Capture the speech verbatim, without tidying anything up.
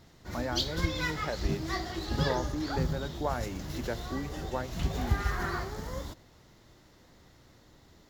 Mae angen iddyn nhw hefyd profi lefel y gwaed gydag wyth gwaith y dydd.